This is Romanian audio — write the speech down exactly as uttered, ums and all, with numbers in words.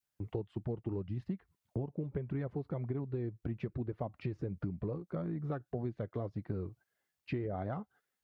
tot suportul logistic. Oricum, pentru ei a fost cam greu de priceput de fapt ce se întâmplă, ca exact povestea clasică ce e aia.